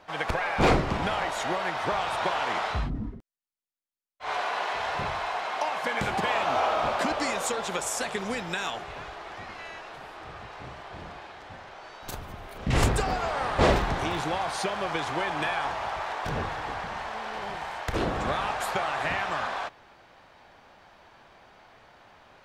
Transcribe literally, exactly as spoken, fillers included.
The crowd. Nice running crossbody. Off into the pin. Could be in search of a second win now. Stunner! He's lost some of his win now. Drops the hammer.